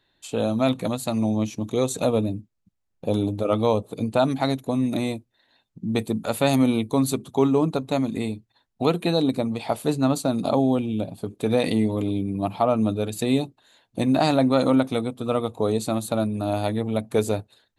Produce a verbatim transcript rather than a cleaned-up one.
مش مالكة مثلا ومش مقياس ابدا الدرجات. انت اهم حاجة تكون ايه، بتبقى فاهم الكونسبت كله وانت بتعمل ايه. وغير كده اللي كان بيحفزنا مثلا الاول في ابتدائي والمرحله المدرسيه، ان اهلك بقى يقول لك لو جبت درجه كويسه مثلا هجيب لك كذا،